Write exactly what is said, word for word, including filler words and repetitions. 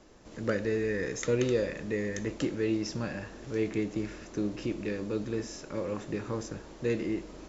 but the story ah the the kid very smart ah very creative to keep the burglars out of the house ah then it